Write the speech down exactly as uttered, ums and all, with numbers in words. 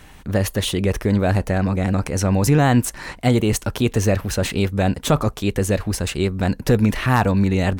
veszteséget könyvelhet el magának ez a mozilánc. Egyrészt a kétezer-húszas évben, csak a kétezer-húszas évben több mint három milliárd